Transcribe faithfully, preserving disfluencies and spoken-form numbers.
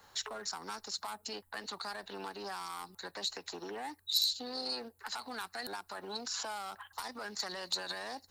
școli sau în alte spații pentru care primăria plătește chirie și fac un apel la părinți să aibă înțelegere